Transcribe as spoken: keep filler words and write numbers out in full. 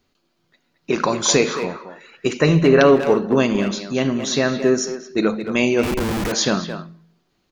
El Consejo está integrado por dueños y anunciantes de los medios de comunicación.